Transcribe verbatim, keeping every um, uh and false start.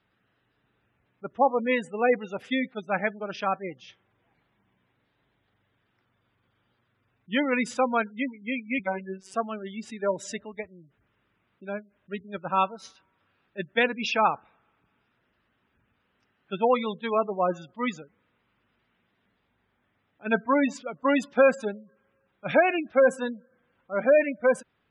The problem is the labourers are few because they haven't got a sharp edge. You release someone, you, you, you go into someone where you see the old sickle getting, you know, reaping of the harvest. It better be sharp. Because all you'll do otherwise is bruise it. And a bruised, a bruised person, a hurting person, a hurting person